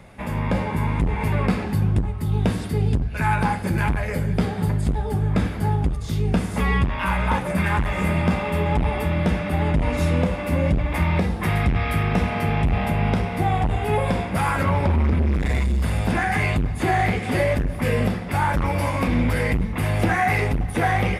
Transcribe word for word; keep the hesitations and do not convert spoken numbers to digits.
But I like the night. I like the night. Take, take everything. I don't want to wait. Take, take